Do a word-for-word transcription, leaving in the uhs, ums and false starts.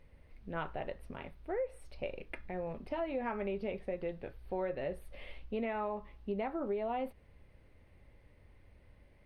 Not that it's my first take. I won't tell you how many takes I did before this. You know, you never realize